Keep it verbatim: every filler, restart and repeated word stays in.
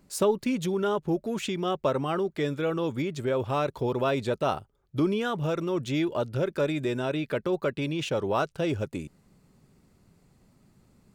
સૌથી જૂના ફુકૂશીમા પરમાણુ કેન્દ્રનો વીજવ્યવહાર ખોરવાઈ જતા, દુનિયાભરનો જીવ અદ્ધર કરી દેનારી કટોકટીની શરૂઆત થઈ હતી.